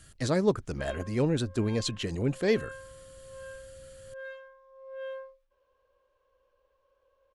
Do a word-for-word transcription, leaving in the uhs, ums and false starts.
As I look at the matter, the owners are doing us a genuine favor.